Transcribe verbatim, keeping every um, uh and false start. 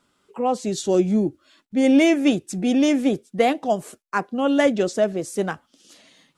cross is for you. Believe it, believe it. Then conf- acknowledge yourself a sinner.